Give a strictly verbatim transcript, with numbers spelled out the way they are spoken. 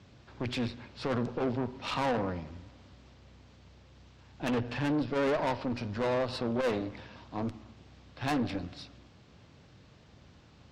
which is sort of overpowering. And it tends very often to draw us away on tangents